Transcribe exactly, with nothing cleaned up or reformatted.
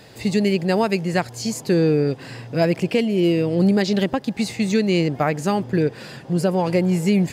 Fusionner les Gnawa avec des artistes euh, avec lesquels on n'imaginerait pas qu'ils puissent fusionner. Par exemple, nous avons organisé une